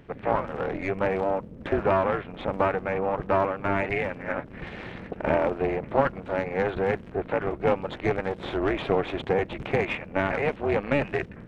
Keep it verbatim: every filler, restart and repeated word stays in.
the formula. You may want two dollars and somebody may want a dollar ninety, and uh, uh, the important thing is that the federal government's giving its resources to education. Now, if we amend it